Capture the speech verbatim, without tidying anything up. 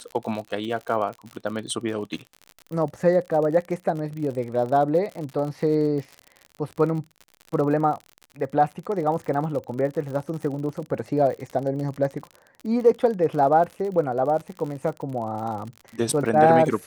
o como que ahí acaba completamente su vida útil. No, pues ahí acaba, ya que esta no es biodegradable, entonces pues pone un problema de plástico, digamos que nada más lo conviertes, le das un segundo uso, pero sigue estando el mismo plástico. Y de hecho al deslavarse, bueno, al lavarse comienza como a desprender micro,